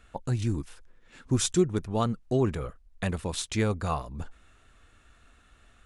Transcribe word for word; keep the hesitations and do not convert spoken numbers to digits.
a youth who stood with one older and of austere garb.